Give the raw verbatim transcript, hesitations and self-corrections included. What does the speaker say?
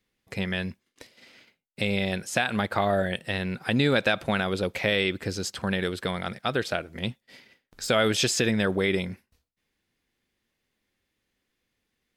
came in and sat in my car. And I knew at that point I was okay because this tornado was going on the other side of me. So I was just sitting there waiting.